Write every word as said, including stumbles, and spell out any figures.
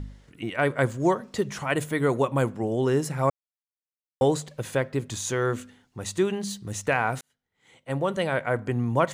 I, I've worked to try to figure out what my role is, how I'm most effective to serve my students, my staff. And one thing I, I've been much